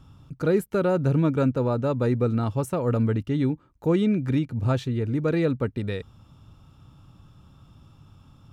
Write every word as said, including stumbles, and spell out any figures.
ಕ್ರೈಸ್ತರ ಧರ್ಮಗ್ರಂಥವಾದ ಬೈಬಲ್‌ನ ಹೊಸ ಒಡಂಬಡಿಕೆಯು coin Greek ಭಾಷೆಯಲ್ಲಿ ಬರೆಯಲ್ಪಟ್ಟಿದೆ.